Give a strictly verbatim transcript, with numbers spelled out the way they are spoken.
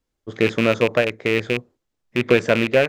pues que es una sopa de queso, y pues a mí ya